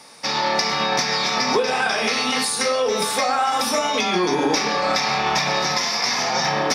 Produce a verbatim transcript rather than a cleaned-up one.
Well, I ain't so far from you.